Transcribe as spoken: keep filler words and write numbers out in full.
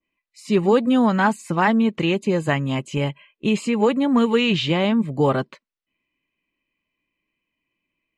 Сегодня у нас с вами третье занятие, и сегодня мы выезжаем в город.